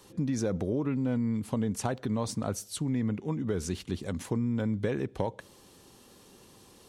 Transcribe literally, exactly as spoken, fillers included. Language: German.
dieser brodelnden, von den Zeitgenossen als zunehmend unübersichtlich empfundenen Belle Epoque